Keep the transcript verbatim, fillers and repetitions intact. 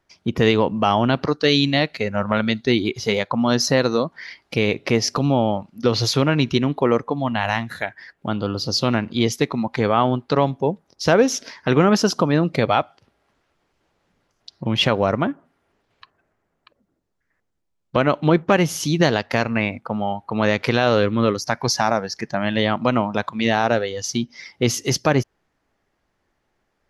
Y te digo, va una proteína que normalmente y- sería como de cerdo, que, que es como, lo sazonan y tiene un color como naranja cuando lo sazonan. Y este como que va a un trompo. ¿Sabes? ¿Alguna vez has comido un kebab o un shawarma? Bueno, muy parecida a la carne, como, como de aquel lado del mundo, los tacos árabes, que también le llaman, bueno, la comida árabe y así, es, es parecida.